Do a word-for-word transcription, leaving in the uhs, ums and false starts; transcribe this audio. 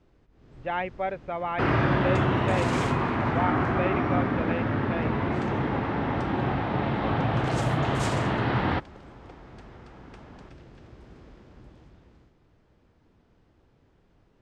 जाहि पर सवारी चलैत छै वा उतरि कऽ चलैत छै।